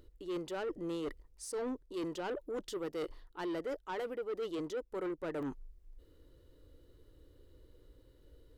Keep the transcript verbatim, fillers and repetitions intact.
என்றால் நீர், சொங் என்றால் ஊற்றுவது அல்லது அளவிடுவது என்று பொருள்படும்.